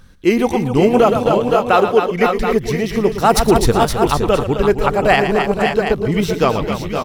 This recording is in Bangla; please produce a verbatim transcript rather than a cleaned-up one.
এইরকম নোংরা ঘর, তার উপর ইলেকট্রিকের জিনিসগুলো কাজ করছে না। আপনার হোটেলে থাকাটা এখন পর্যন্ত একটা বিভীষিকা আমার কাছে।